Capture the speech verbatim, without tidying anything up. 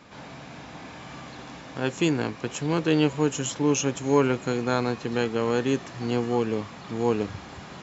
афина почему ты не хочешь слушать волю когда она тебя говорит не волю волю